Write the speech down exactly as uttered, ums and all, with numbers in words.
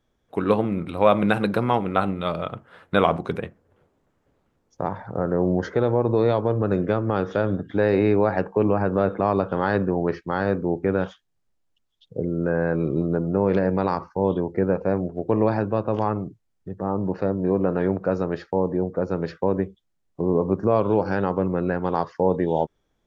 كلهم اللي هو منها نتجمع ومنها ن- نلعب وكده يعني. صح يعني. والمشكلة برضه ايه، عقبال ما نتجمع فاهم بتلاقي ايه، واحد كل واحد بقى يطلع لك ميعاد ومش ميعاد وكده. ال- ال- ان هو يلاقي ملعب فاضي وكده فاهم، وكل واحد بقى طبعا يبقى عنده فاهم، يقول انا يوم كذا مش فاضي، يوم كذا مش فاضي. وبيبقى بيطلع الروح يعني عقبال ما نلاقي ملعب فاضي